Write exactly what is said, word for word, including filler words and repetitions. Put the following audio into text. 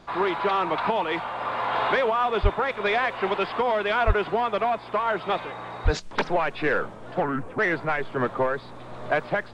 Three, John McCauley. Meanwhile, there's a break in the action with the score. The Islanders won, the North Stars nothing. Let's watch here. twenty-three is Nystrom, of course. That's Hex.